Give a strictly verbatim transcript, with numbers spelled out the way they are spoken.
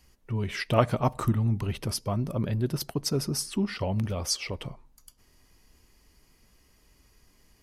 Durch starke Abkühlung bricht das Band am Ende des Prozesses zu Schaumglasschotter.